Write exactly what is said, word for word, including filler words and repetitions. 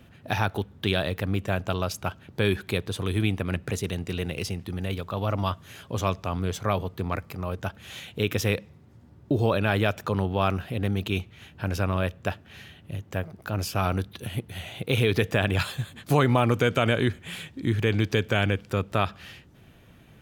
ähäkuttia eikä mitään tällaista pöyhkeyttä. Se oli hyvin tämmöinen presidentillinen esiintyminen, joka varmaan osaltaan myös rauhoitti markkinoita. Eikä se uho enää jatkunut, vaan enemmänkin hän sanoi, että, että kansaa nyt eheytetään ja voimaannutetaan ja yhdennytetään. Että tota,